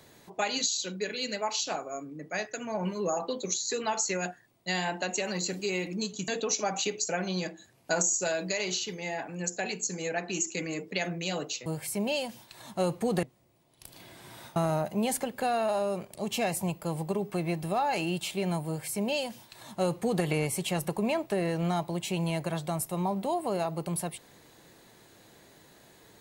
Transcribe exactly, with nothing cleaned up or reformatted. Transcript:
Париж, Берлин и Варшава. Поэтому, ну да, тут уж всего-навсего Татьяну и Сергея Никитина, это уж вообще по сравнению с горящими столицами европейскими прям мелочи. Семей подали несколько участников группы Ви два и членов их семей подали сейчас документы на получение гражданства Молдовы. Об этом сообщили.